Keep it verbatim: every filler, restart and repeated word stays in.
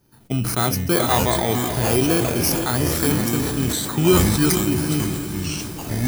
umfasste aber auch Teile des angrenzenden kurfürstlichen